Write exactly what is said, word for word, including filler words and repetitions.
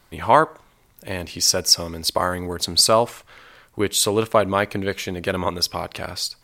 harp, and he said some inspiring words himself, which solidified my conviction to get him on this podcast.